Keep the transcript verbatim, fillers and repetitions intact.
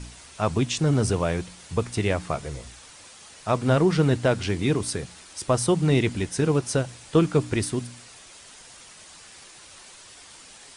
обычно называют бактериофагами. Обнаружены также вирусы, способные реплицироваться только в присутствии